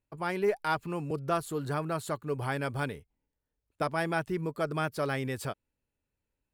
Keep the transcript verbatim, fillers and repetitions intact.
तपाईँले आफ्नो मुद्दा सुल्झाउन सक्नुभएन भने तपाईँमाथि मुकदमा चलाइनेछ।